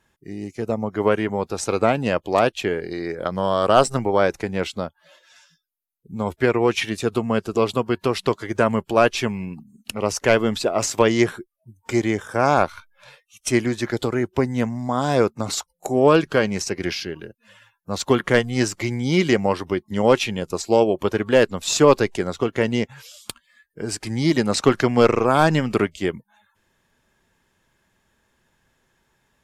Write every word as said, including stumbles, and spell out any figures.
И когда мы говорим вот о страдании, о плаче, и оно разным бывает, конечно, но в первую очередь, я думаю, это должно быть то, что когда мы плачем, раскаиваемся о своих грехах, те люди, которые понимают, насколько они согрешили, насколько они сгнили, может быть, не очень это слово употребляют, но все-таки, насколько они сгнили, насколько мы раним другим.